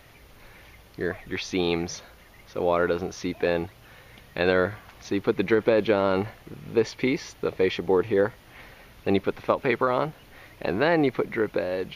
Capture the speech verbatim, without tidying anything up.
your your seams so water doesn't seep in. And there, so you put the drip edge on this piece, the fascia board here, then you put the felt paper on, and then you put drip edge